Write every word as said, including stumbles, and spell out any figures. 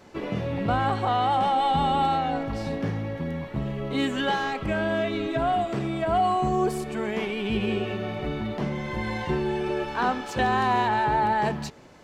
My heart is like a yo-yo string. I'm tired.